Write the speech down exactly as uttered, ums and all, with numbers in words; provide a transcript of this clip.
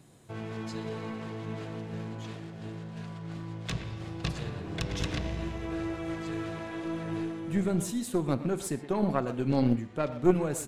Du vingt-six au vingt-neuf septembre, à la demande du pape Benoît